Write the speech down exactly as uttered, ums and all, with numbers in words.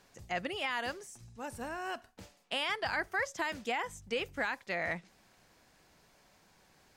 It's Ebony Adams. What's up? And our first-time guest, Dave Proctor.